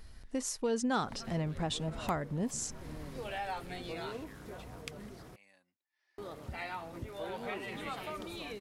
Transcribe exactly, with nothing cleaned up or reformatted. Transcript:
This was not an impression of hardness.